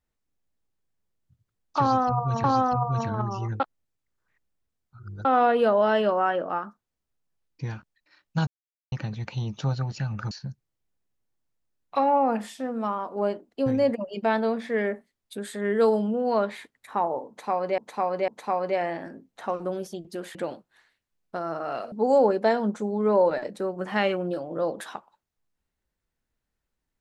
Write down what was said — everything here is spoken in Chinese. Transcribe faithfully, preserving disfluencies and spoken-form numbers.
就是听过就是听过贾让机的吗？呃，有啊有啊有啊。对啊，那你感觉可以做肉酱更是。哦，是吗？我用对，那种一般都是就是肉末是炒炒点炒点炒点炒东西，就是这种。呃，不过我一般用猪肉，哎，就不太用牛肉炒。